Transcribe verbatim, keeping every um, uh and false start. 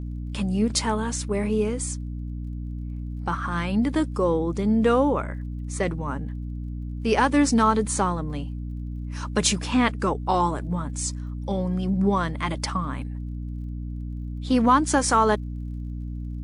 Can you tell us where he is?" "Behind the golden door," said one. The others nodded solemnly. "But you can't go all at once, only one at a time." "He wants us all at